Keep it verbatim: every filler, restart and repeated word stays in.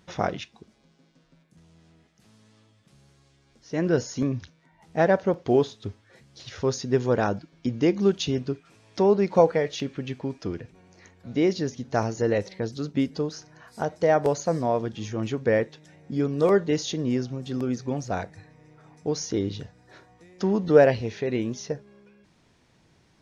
fágico. Sendo assim, era proposto que fosse devorado e deglutido todo e qualquer tipo de cultura, desde as guitarras elétricas dos Beatles até a bossa nova de João Gilberto e o nordestinismo de Luiz Gonzaga. Ou seja, tudo era referência